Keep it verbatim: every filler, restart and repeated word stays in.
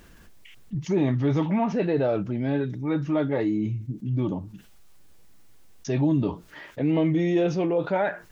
Sí, empezó como acelerado, el primer red flag ahí duro. Segundo, el man vivía solo acá